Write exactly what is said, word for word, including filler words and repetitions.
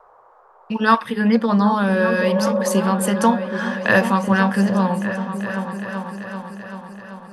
On l'a emprisonné pendant, heu, il me semble que c'est vingt-sept ans, heu, enfin qu'on l'a emprisonné pendant